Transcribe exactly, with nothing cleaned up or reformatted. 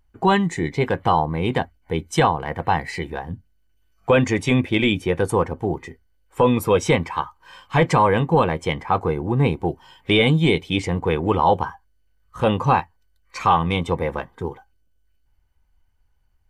官指这个倒霉的被叫来的办事员。官指精疲力竭地做着布置，封锁现场，还找人过来检查鬼屋内部，连夜提审鬼屋老板。很快，场面就被稳住了。